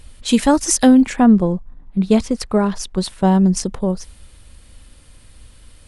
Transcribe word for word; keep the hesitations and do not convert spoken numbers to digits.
She felt his own tremble, and yet its grasp was firm and supportive.